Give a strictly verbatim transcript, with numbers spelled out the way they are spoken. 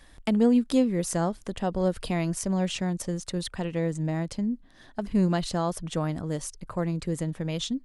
And will you give yourself the trouble of carrying similar assurances to his creditors Meryton, of whom I shall subjoin a list according to his information?